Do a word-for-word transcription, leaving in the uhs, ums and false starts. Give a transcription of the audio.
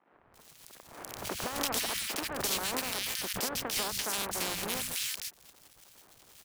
Die kleine und aktive Gemeinde hat sich die Kirche sorgsam renoviert